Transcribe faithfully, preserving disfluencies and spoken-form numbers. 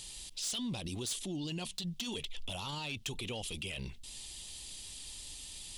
Somebody was fool enough to do it, but I took it off again.